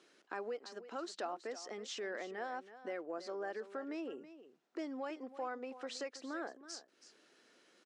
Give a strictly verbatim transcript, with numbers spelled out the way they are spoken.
I went to the post office, and sure enough, there was a letter for me. Been waiting for me for six months.